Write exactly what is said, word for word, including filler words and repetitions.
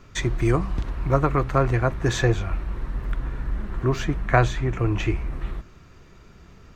Escipió va derrotar el llegat de Cèsar, Luci Cassi Longí.